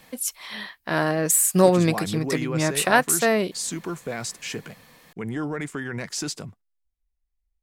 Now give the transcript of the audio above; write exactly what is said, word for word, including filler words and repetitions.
э, с новыми какими-то людьми общаться.